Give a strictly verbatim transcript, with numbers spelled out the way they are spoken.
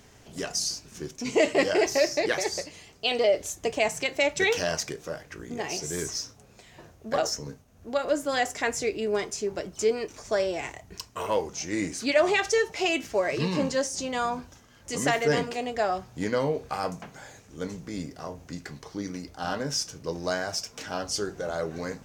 Yes, fifteen. Yes, yes. And it's the Casket Factory? The Casket Factory, yes, nice. It is. What, Excellent. What was the last concert you went to but didn't play at? Oh, jeez. You don't have to have paid for it. You mm. can just, you know, decided I'm going to go. You know, I let me be, I'll be completely honest. The last concert that I went